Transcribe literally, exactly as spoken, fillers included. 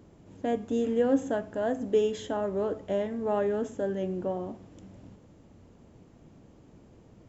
Fidelio Circus Bayshore Road and Royal Selangor